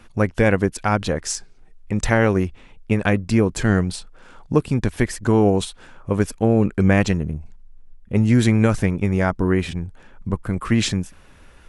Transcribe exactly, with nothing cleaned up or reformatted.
like that of its objects, entirely in ideal terms, looking to fix goals of its own imagining, and using nothing in the operation but concretions